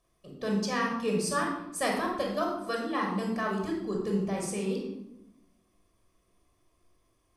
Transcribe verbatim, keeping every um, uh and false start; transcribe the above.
Tuần tra, kiểm soát, giải pháp tận gốc vẫn là nâng cao ý thức của từng tài xế.